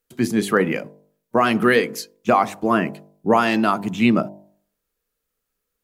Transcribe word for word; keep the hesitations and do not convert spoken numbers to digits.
Business Radio. Brian Griggs, Josh Blank, Ryan Nakajima.